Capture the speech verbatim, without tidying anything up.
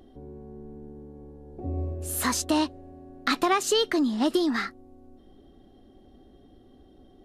そして新しい国エディンは